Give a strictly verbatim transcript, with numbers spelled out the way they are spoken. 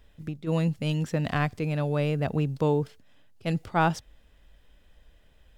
be doing things and acting in a way that we both can prosper.